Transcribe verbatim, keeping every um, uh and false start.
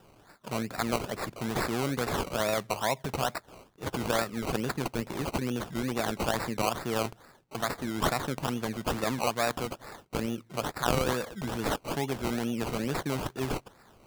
Und anders als die Kommission das äh, behauptet hat, ist dieser Mechanismus, denke ich, zumindest weniger ein Zeichen dafür, was die E U schaffen kann, wenn sie zusammenarbeitet. Denn was Teil dieses vorgesehenen Mechanismus ist,